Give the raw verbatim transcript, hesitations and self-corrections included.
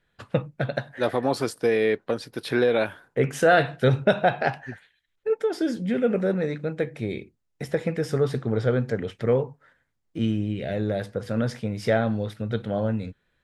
La famosa este, pancita chilera. Exacto. Entonces, yo la verdad me di cuenta que esta gente solo se conversaba entre los pro y a las personas que iniciábamos no te tomaban ni.